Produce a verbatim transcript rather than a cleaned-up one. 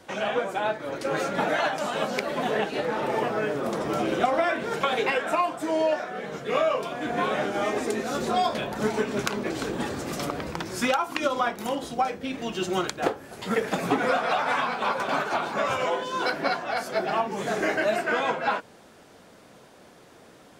Y'all ready? Hey, talk to him. Go. See, I feel like most white people just want to die. Let's go.